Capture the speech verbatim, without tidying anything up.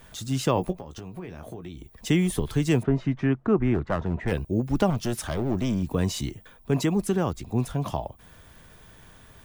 其绩效不保证未来获利，且与所推荐分析之个别有价证券无不当之财务利益关系。本节目资料仅供参考。